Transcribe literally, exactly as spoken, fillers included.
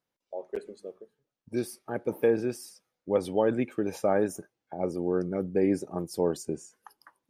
All Christmas, no Christmas? This hypothesis was widely criticized as were not based on sources.